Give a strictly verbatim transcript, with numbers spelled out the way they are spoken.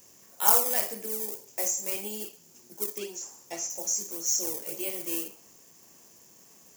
I would like to do as many good things as possible. So at the end of the day,